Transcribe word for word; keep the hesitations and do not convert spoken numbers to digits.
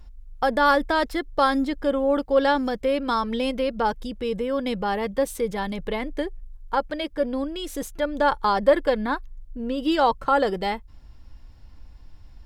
अदालता च पंज करोड़ कोला मते मामलें दे बाकी पेदे होने बारै दस्से जाने परैंत्त अपने कनूनी सिस्टम दा आदर करना मिगी औखा लगदा ऐ।